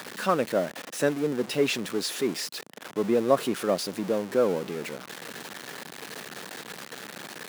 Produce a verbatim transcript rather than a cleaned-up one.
Connachar, send the invitation to his feast. Will be unlucky for us if he don't go, O Deirdre.